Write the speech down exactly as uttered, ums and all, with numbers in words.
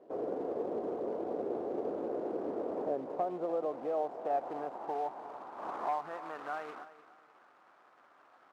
And tons of little gills stacked in this pool. I'll hit them at night.